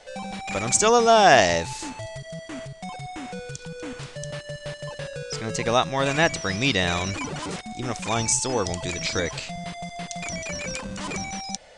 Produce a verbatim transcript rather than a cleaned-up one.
But I'm still alive! It's gonna take a lot more than that to bring me down. Even a flying sword won't do the trick.